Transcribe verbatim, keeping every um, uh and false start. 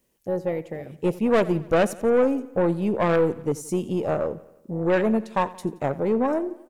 That is very true. If you are the busboy or you are the C E O, we're going to talk to everyone